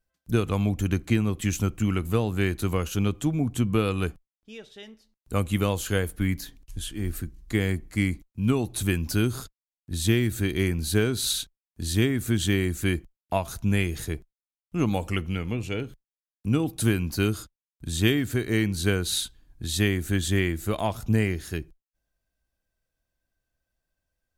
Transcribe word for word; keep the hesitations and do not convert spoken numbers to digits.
Ja, dan moeten de kindertjes natuurlijk wel weten waar ze naartoe moeten bellen. Hier, Sint. Dankjewel, Schrijfpiet. Dus even kijken. nul twintig zeven een zes zeven zeven acht negen. Dat is een makkelijk nummer, zeg. nul twintig zeven een zes zeven zeven acht negen.